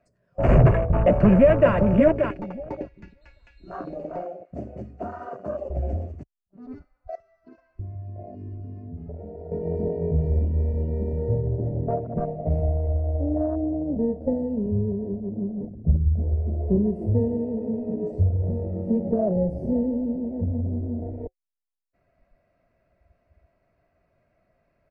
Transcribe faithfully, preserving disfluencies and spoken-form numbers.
É tudo verdade, verdade. Quando caiu, me fez ficar assim.